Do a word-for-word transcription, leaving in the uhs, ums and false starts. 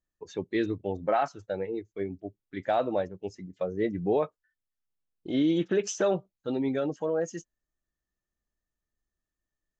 o seu peso com os braços também, foi um pouco complicado, mas eu consegui fazer de boa. E flexão, se eu não me engano, foram esses